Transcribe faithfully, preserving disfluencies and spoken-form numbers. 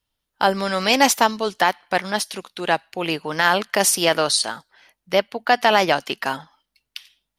El monument està envoltat per una estructura poligonal que s'hi adossa, d'època talaiòtica.